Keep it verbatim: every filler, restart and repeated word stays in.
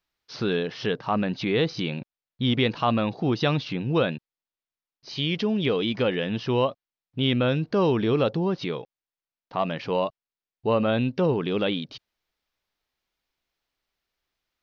此使他们觉醒，以便他们互相询问。其中有一个人说：你们逗留了多久？他们说：我们逗留了一天。